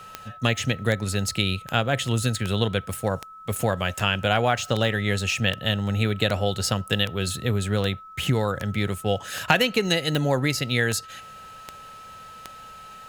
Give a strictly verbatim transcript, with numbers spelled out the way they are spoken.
Mike Schmidt and Greg Luzinski. Uh, actually, Luzinski was a little bit before before my time, but I watched the later years of Schmidt, and when he would get a hold of something, it was it was really pure and beautiful. I think in the in the more recent years,